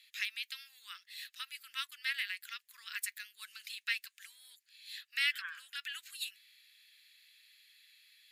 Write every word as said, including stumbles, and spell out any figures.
ไผ่ไม่ต้องห่วงเพราะมีคุณพ่อคุณแม่หลายๆครอบครัวอาจจะกังวลบางทีไปกับลูกแม่กับลูกแล้วเป็นลูกผู้หญิง